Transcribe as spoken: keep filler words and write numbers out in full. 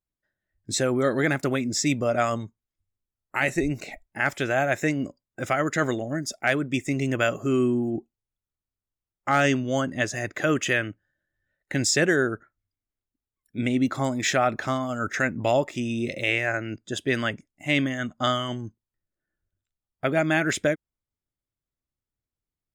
So we're we're gonna have to wait and see. But um, I think after that, I think if I were Trevor Lawrence, I would be thinking about who I want as head coach and consider maybe calling Shad Khan or Trent Baalke and just being like, "Hey, man, um, I've got mad respect